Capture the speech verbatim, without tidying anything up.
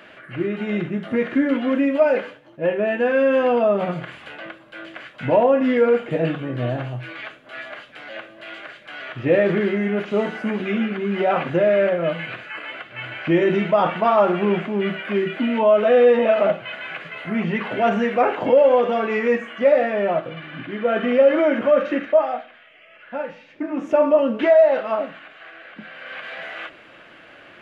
Di, di P Q vous livrez. Elle m'énerve. Banlieue qu'elle m'énerve. J'ai vu une chauve-souris milliardaire. J'ai dit Batman, vous foutez tout en l'air. Puis j'ai croisé Macron dans les vestiaires. Il m'a dit, allez, je rentre chez toi. Nous sommes en guerre.